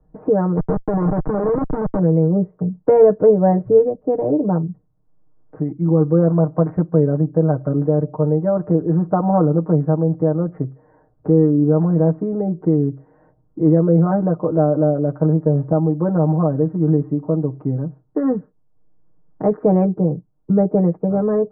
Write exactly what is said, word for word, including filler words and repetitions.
Si vamos a poner problemas para que no le gusten. Pero pues igual si ella quiere ir, vamos. Sí, igual voy a armar parche para ir ahorita en la tarde a ver con ella, porque eso estábamos hablando precisamente anoche, que íbamos a ir al cine y que ella me dijo, ay, la, la, la, la calificación está muy buena, vamos a ver eso. Yo le dije, sí, cuando quieras. Mm. Excelente, me tienes que llamar.